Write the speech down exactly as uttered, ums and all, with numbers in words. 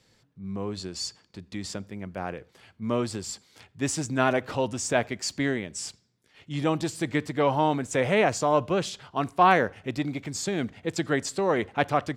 Moses to do something about it. Moses, this is not a cul-de-sac experience. You don't just get to go home and say, hey, I saw a bush on fire. It didn't get consumed. It's a great story. I talked to